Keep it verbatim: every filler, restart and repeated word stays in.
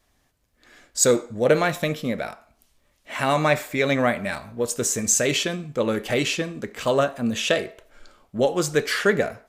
So what am I thinking about? How am I feeling right now? What's the sensation, the location, the color, and the shape? What was the trigger